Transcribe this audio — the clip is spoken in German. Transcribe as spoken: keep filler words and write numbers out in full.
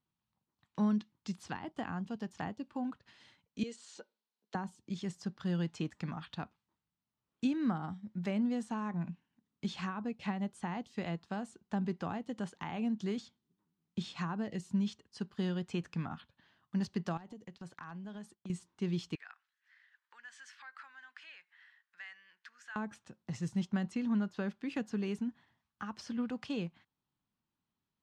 Und die zweite Antwort, der zweite Punkt ist, dass ich es zur Priorität gemacht habe. Immer, wenn wir sagen, ich habe keine Zeit für etwas, dann bedeutet das eigentlich, ich habe es nicht zur Priorität gemacht. Und es bedeutet, etwas anderes ist dir wichtiger. Und das ist vollkommen okay. Wenn du sagst, es ist nicht mein Ziel, hundertzwölf Bücher zu lesen, absolut okay.